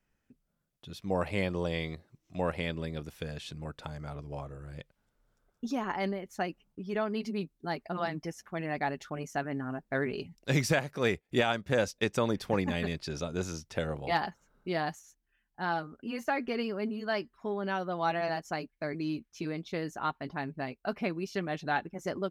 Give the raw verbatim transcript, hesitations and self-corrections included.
Just more handling, more handling of the fish and more time out of the water, right? Yeah, and it's like, you don't need to be like, oh, I'm disappointed I got a twenty-seven, not a thirty. Exactly. Yeah, I'm pissed. It's only twenty-nine inches. This is terrible. Yes, yes. Um, you start getting, when you like pulling out of the water that's like thirty-two inches, oftentimes like, okay, we should measure that because it looks